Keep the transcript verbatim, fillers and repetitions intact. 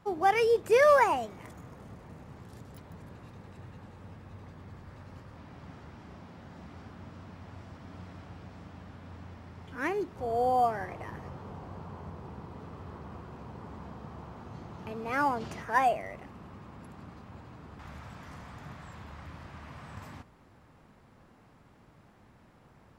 What are you doing? I'm bored. And now I'm tired.